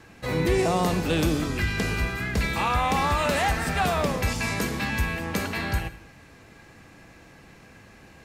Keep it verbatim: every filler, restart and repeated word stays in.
Neon blue.